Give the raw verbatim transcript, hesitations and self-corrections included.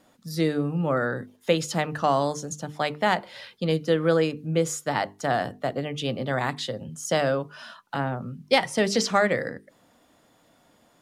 Zoom or FaceTime calls and stuff like that, you know, to really miss that uh, that energy and interaction. So, um, yeah, so it's just harder.